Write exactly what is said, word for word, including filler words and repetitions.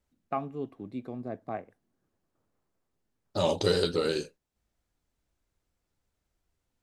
当做土地公在拜。哦，对对，